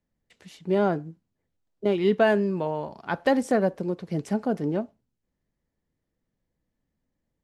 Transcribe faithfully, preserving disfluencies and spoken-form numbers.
싶으시면 그냥 일반 뭐 앞다리살 같은 것도 괜찮거든요.